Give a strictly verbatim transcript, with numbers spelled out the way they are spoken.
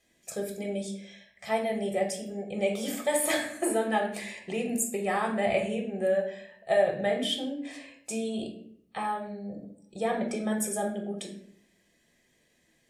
trifft nämlich keine negativen Energiefresser, sondern lebensbejahende, erhebende äh, Menschen, die, ähm, ja, mit denen man zusammen eine gute